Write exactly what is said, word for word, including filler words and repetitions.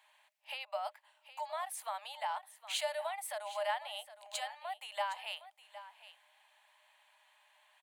हे बघ, कुमारस्वामीला शरवण सरोवराने जन्म दिला आहे.